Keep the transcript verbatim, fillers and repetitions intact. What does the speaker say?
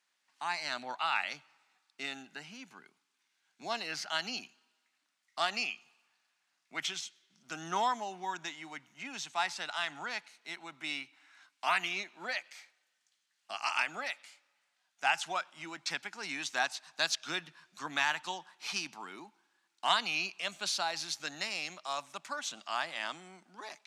I am, or I, in the Hebrew. One is ani, ani, which is the normal word that you would use. If I said I'm Rick, it would be ani Rick. I'm Rick. That's what you would typically use. That's, that's good grammatical Hebrew. Ani emphasizes the name of the person. I am Rick.